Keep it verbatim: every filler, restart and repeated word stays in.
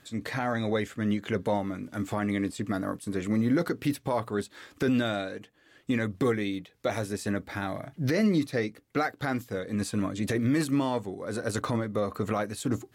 and cowering away from a nuclear bomb and, and finding it in Superman representation. When you look at Peter Parker as the nerd, you know, bullied, but has this inner power. Then you take Black Panther in the cinemas. You take Miz Marvel as, as a comic book of like the sort of